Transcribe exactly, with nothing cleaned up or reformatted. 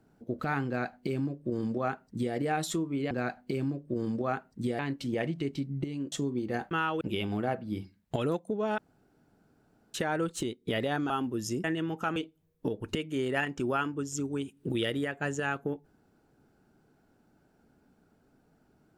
okukanga emu ku mbwa gye yali asuubira nga emu ku mbwa gye nti yali tetidde nsuubira maawe ng'emulabye. Olw'okuba kyalo kye yali amambuzi ne mukama okutegeera nti wambuzi we gwe yali yakazaako